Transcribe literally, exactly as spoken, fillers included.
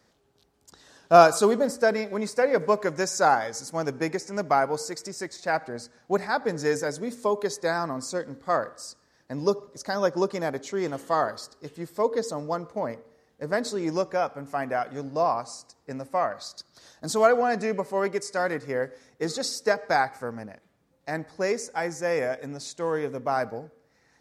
Uh, so we've been studying, when you study a book of this size, it's one of the biggest in the Bible, sixty-six chapters, what happens is as we focus down on certain parts, and look, it's kind of like looking at a tree in a forest. If you focus on one point, eventually you look up and find out you're lost in the forest. And so what I want to do before we get started here is just step back for a minute and place Isaiah in the story of the Bible.